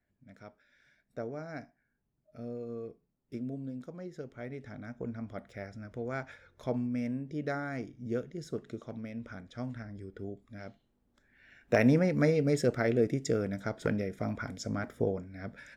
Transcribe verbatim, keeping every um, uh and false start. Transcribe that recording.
นะครับแต่ว่าเอ่ออีกมุมนึงก็ไม่เซอร์ไพรส์ในฐานะคนทำพอดแคสต์นะเพราะว่าคอมเมนต์ที่ได้เยอะที่สุดคือคอมเมนต์ผ่านช่องทาง YouTube นะครับแต่นี้ไม่ไม่ไม่เซอร์ไพรส์เลยที่เจอนะครับส่วนใหญ่ฟังผ่านสมาร์ทโฟนนะครับ